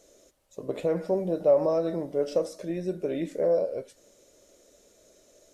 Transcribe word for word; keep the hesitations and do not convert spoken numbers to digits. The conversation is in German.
Zur Bekämpfung der damaligen Wirtschaftskrise berief er